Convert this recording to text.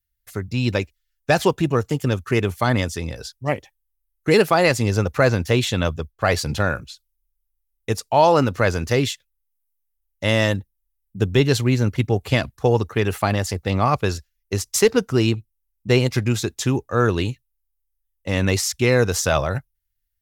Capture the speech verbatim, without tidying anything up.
for deed. Like that's what people are thinking of creative financing is. Right. Creative financing is in the presentation of the price and terms. It's all in the presentation. And the biggest reason people can't pull the creative financing thing off is, is typically they introduce it too early and they scare the seller.